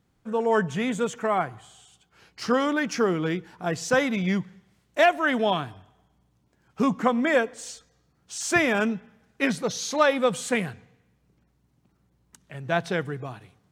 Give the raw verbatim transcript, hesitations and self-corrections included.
of the Lord Jesus Christ. Truly, truly, I say to you, everyone who commits sin is the slave of sin. And that's everybody.